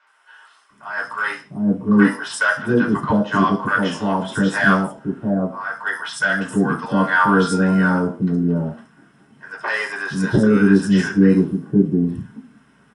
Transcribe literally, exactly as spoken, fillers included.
I have great, I have great, great respect for the difficult job correctional officers have. I have great respect for the long hours and the, uh, and the pay that is as good as it should be.